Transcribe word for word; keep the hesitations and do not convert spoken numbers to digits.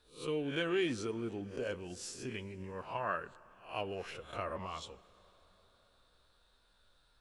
So there is a little devil sitting in your heart, Alosha Karamazov.